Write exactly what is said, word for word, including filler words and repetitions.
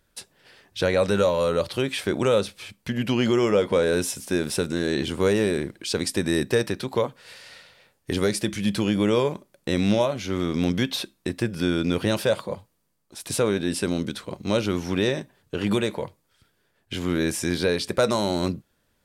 J'ai regardé leur, leur truc, je fais oula, c'est plus du tout rigolo là quoi. C'était, ça, je voyais, je savais que c'était des têtes et tout quoi. Et je voyais que c'était plus du tout rigolo. Et moi, je, mon but était de ne rien faire quoi. C'était ça, c'est mon but quoi. Moi, je voulais rigoler quoi. Je voulais, c'est, j'étais pas dans